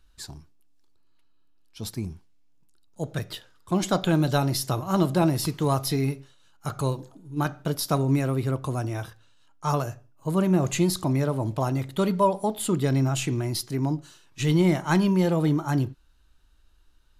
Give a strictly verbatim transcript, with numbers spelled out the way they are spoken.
som. Čo s tým? Opäť, konštatujeme daný stav. Áno, v danej situácii, ako mať predstavu o mierových rokovaniach, ale hovoríme o čínskom mierovom pláne, ktorý bol odsúdený našim mainstreamom, že nie je ani mierovým, ani